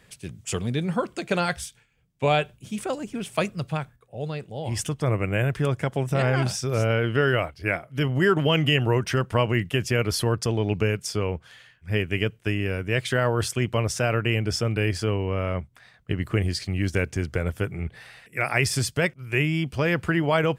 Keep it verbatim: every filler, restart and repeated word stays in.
It certainly didn't hurt the Canucks, but he felt like he was fighting the puck all night long. He slipped on a banana peel a couple of times. Yeah. Uh, very odd. Yeah. The weird one-game road trip probably gets you out of sorts a little bit. So, hey, they get the uh, the extra hour of sleep on a Saturday into Sunday. So uh, maybe Quinn Hughes can use that to his benefit. And you know, I suspect they play a pretty wide open